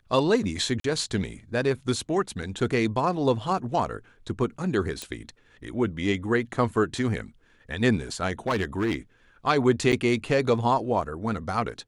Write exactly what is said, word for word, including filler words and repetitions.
A lady suggests to me that if the sportsman took a bottle of hot water to put under his feet, it would be a great comfort to him, and in this I quite agree. I would take a keg of hot water when about it.